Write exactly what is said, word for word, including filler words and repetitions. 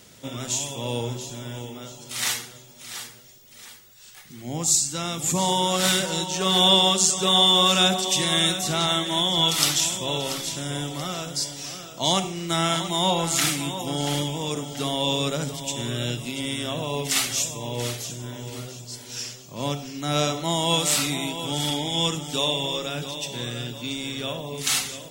مصطفی اجاز دارد که تمامش فاطمت، آن نمازی قرب دارد که قیامش فاطمت، آن نمازی قرب دارد که قیامش